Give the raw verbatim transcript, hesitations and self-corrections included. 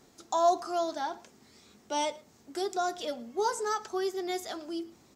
all curled up, but good luck, it was not poisonous, and we